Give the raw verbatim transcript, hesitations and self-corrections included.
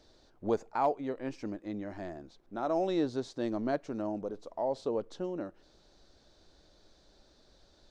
without your instrument in your hands. Not only is this thing a metronome, but it's also a tuner.